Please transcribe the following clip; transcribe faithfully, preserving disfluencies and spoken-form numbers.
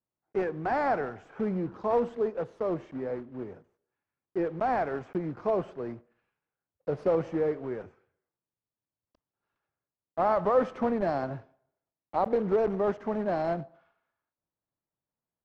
It matters who you closely associate with. It matters who you closely associate with. All right, verse twenty-nine. I've been dreading verse twenty-nine.